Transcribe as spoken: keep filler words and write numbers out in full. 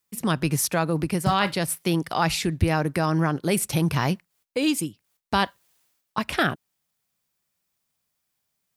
It's my biggest struggle because I just think I should be able to go and run at least ten K, easy, but I can't.